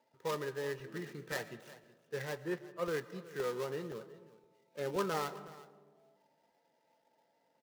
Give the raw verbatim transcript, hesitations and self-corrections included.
Department of Energy briefing package that had this other D T R A run into it. And we're not